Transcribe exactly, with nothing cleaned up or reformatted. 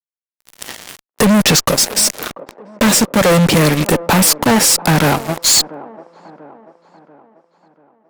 de muchas cosas. Pasa por limpiar de Pascuas a Ramos.